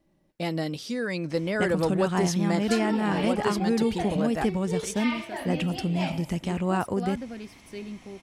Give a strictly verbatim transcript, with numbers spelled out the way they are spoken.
And then hearing the narrative of what this meant, Léleana Red Arbelot pour Moët Brotherson, l'adjointe au maire de Takaroa, Odette.